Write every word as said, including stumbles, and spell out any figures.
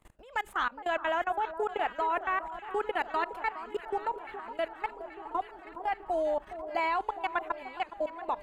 นี่มันสามเดือนมาแล้วนะเว้ยกูเดือดร้อนนะกูเดือดร้อนแค่ที่กูต้องหาเงินให้มึงพบเพื่อนกูแล้วมึงยังมาทำอย่างนี้กับกูมึงบอก